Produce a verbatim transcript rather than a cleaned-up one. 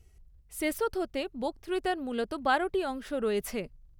সেসোথোতে বক্তৃতার মূলত বারোটি অংশ রয়েছে।